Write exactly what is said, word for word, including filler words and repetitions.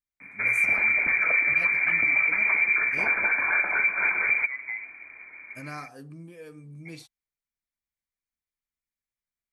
بس يعني حاجات عندي وكده. ايه، انا م- مش